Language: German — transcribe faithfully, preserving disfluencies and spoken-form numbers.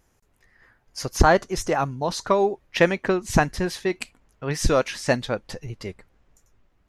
Zurzeit ist er am Moscow Chemical Scientific Research Center tätig.